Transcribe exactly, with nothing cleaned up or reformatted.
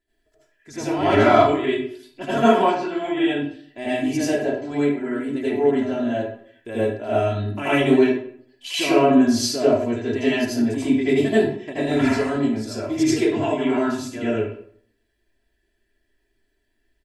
Because I'm watching yeah. the movie, I'm watching the movie, and, and he's at that point where he, they've already done that, that um, I Knew It shaman stuff with the dance and the T V, and, and then he's arming himself. He's getting all the arms together.